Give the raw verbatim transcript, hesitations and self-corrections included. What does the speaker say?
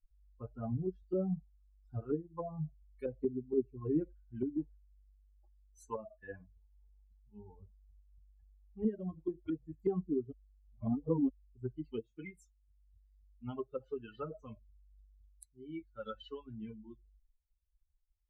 потому что рыба, как и любой человек, любит сладкое. Вот. Ну, я думаю, такой консистенции уже можно запихивать в шприц. Она будет хорошо держаться и хорошо на нее будет